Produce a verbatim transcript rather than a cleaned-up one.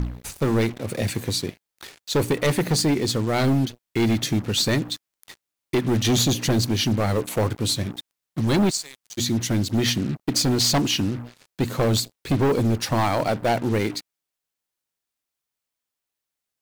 the rate of efficacy. So if the efficacy is around eighty-two percent, it reduces transmission by about forty percent. And when we say reducing transmission, it's an assumption because people in the trial at that rate